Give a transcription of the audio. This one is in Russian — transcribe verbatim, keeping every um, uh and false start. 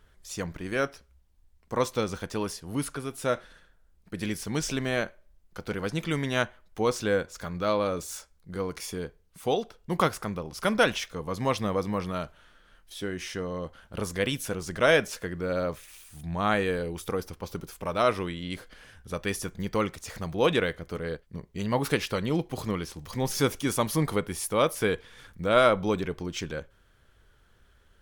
Всем привет! Просто захотелось высказаться, поделиться мыслями, которые возникли у меня после скандала с Galaxy Fold. Ну как скандал? Скандальчика. Возможно, возможно, все еще разгорится, разыграется, когда в мае устройства поступят в продажу, и их затестят не только техноблогеры, которые... Ну, я не могу сказать, что они лопухнулись. Лопухнулся все-таки Samsung в этой ситуации. Да, блогеры получили